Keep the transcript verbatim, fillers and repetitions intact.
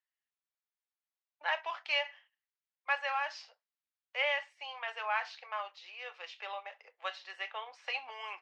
Não é porque... Mas eu acho... É, sim, mas eu acho que Maldivas, pelo menos... Vou te dizer que eu não sei muito.